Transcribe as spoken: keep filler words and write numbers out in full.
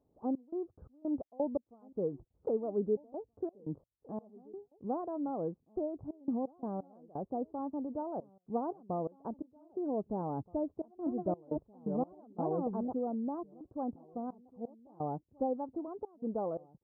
And we've trimmed all the branches. See what we did there? Trimmed. Uh-huh. Ride-on mowers, thirteen horsepower and under, save five hundred dollars. Ride-on mowers up to twenty horsepower, save seven hundred dollars. Ride-on mowers up to a max of twenty-five horsepower, save up to one thousand dollars.